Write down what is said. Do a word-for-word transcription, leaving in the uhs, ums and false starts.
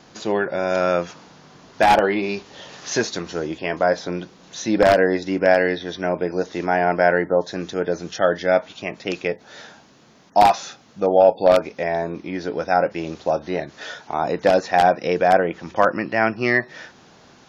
sort of battery system to it. You can't buy some C batteries, D batteries. There's no big lithium-ion battery built into it. It doesn't charge up. You can't take it off the wall plug and use it without it being plugged in. Uh, it does have a battery compartment down here.